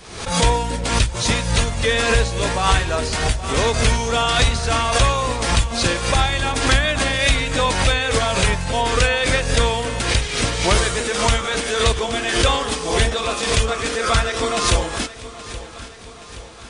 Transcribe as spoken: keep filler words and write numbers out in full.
Si tú quieres lo bailas, locura y sabor. Se baila meneíto, pero al ritmo reggaetón. Mueve que te mueves de loco menetón, moviendo la cintura que te baila el corazón.